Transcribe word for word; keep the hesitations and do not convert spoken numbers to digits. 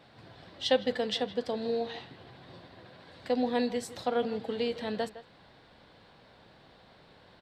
شاب كان شاب طموح، كان مهندس اتخرج من كلية هندسة